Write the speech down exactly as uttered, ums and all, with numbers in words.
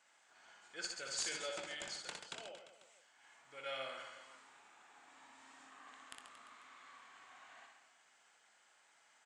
This does sit up, man. It's so hard. But, uh,